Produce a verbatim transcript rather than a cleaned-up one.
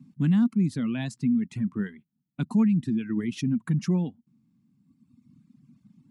Monopolies are lasting or temporary, according to the duration of control.